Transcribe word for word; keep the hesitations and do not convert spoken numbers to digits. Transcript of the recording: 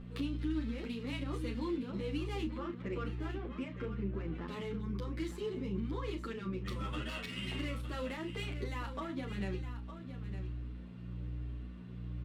que incluye primero, segundo, bebida y postre por solo diez con cincuenta. Para el montón que sirven, muy económico. Restaurante La Olla Manaví.